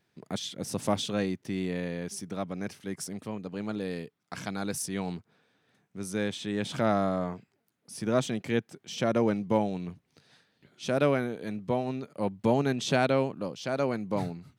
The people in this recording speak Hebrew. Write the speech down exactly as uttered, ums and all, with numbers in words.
הסופה שראיתי סדרה בנטפליקס, אם כבר מדברים על הכנה לסיום, וזה שיש לך סדרה שנקראת Shadow and Bone. Shadow and Bone, או Bone and Shadow, לא, Shadow and Bone.